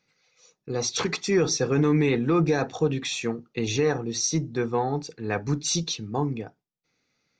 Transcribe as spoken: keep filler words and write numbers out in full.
La structure s'est renommée Loga Productions et gère le site de vente La Boutique Manga.